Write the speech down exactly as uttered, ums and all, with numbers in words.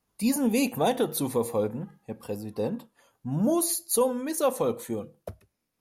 Diesen Weg weiter zu verfolgen, Herr Präsident, muss zum Misserfolg führen.